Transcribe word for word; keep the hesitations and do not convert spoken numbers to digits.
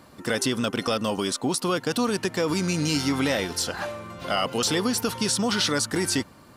декоративно-прикладного искусства, которые таковыми не являются. А после выставки сможешь раскрыть